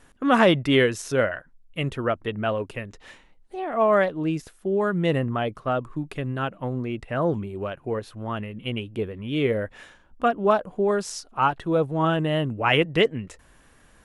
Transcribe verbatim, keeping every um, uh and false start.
"My dear sir," interrupted Mellowkent, "there are at least four men in my club who can not only tell me what horse won in any given year, but what horse ought to have won and why it didn't."